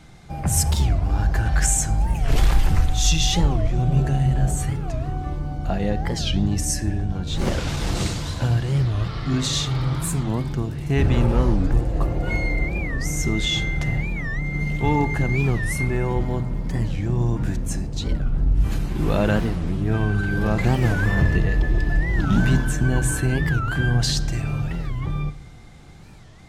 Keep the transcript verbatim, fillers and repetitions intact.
月を赤く染め死者をよみがえらせてあやかしにするのじゃ。あれは牛の角と蛇の鱗、そして狼の爪を持った妖物じゃ。藁でむようにわがままでいびつな性格をしておる。